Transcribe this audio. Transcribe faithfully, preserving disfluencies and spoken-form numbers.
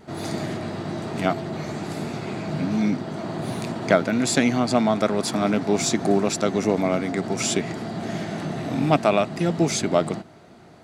Ja mm, käytännössä ihan samalta ruotsalainen bussi kuulostaa kuin suomalainenkin bussi. Matalattia bussi vaikuttaa.